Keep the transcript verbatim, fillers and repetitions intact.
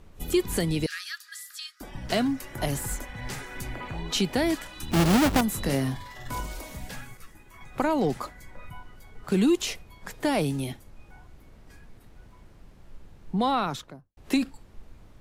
Птица невероятности эм эс. Читает Ирина Панская. Пролог. Ключ к тайне. Машка, ты